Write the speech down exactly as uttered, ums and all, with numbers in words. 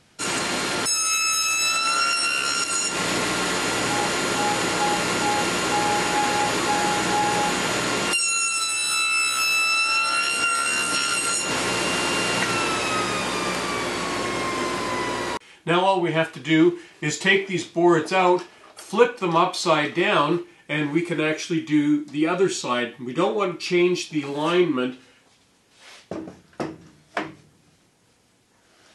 Now all we have to do is take these boards out, flip them upside down, and we can actually do the other side. We don't want to change the alignment.